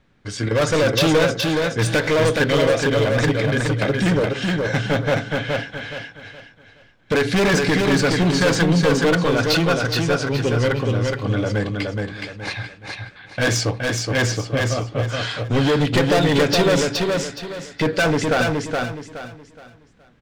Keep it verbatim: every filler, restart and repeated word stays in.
Si le vas a las Chivas, Chivas, está claro está que no le vas a ir a la América en ese partido. ¿Prefieres que el Cruz Azul sea segundo lugar con las Chivas a que sea segundo lugar con el América? Eso, eso, eso, eso. Muy bien, ¿y qué tal? ¿Y las Chivas? ¿Qué tal están?